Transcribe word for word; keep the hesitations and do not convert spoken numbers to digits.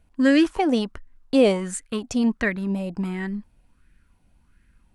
Louis-Philippe is eighteen thirty made man.